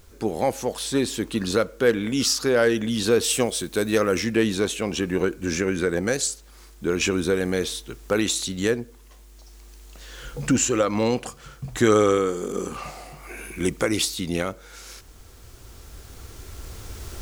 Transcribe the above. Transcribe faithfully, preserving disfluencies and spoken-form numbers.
pour renforcer ce qu'ils appellent l'israélisation, c'est-à-dire la judaïsation de Jérusalem-Est, de la Jérusalem-Est palestinienne. Tout cela montre que les Palestiniens